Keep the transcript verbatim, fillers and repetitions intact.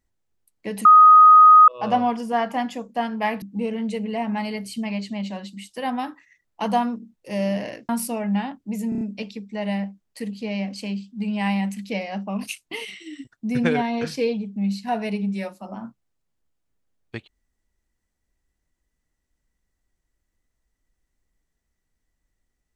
Götür. Adam Aa, orada zaten çoktan belki görünce bile hemen iletişime geçmeye çalışmıştır ama adam e, daha sonra bizim ekiplere Türkiye'ye şey dünyaya Türkiye'ye falan dünyaya şeye gitmiş haberi gidiyor falan. peki